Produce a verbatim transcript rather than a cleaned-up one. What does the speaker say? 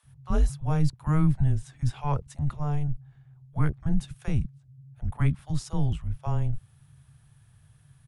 Bless wise groveners whose hearts incline, workmen to faith, and grateful souls refine.